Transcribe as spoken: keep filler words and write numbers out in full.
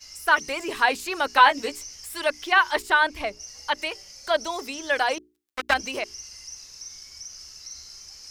ਸਾਡੇ ਰਿਹਾਇਸ਼ੀ ਮਕਾਨ ਵਿੱਚ ਸੁਰੱਖਿਆ ਅਸ਼ਾਂਤ ਹੈ ਅਤੇ ਕਦੋਂ ਵੀ ਲੜਾਈ ਹੋ ਜਾਂਦੀ ਹੈ।